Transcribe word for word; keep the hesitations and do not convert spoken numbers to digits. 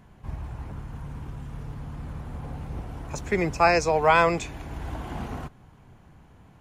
Has premium tyres all round.